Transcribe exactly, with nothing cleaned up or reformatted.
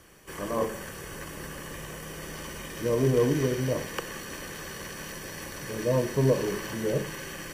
Hello. Yo, we here. We waiting up. They don't pull up with you.